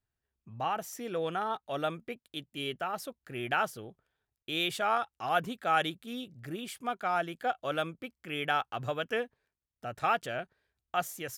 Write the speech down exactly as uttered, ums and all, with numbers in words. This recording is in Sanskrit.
बार्सिलोनाओलम्पिक् इत्येतासु क्रीडासु एषा आधिकारिकी ग्रीष्मकालिक ओलम्पिक्क्रीडा अभवत् तथा च अस्य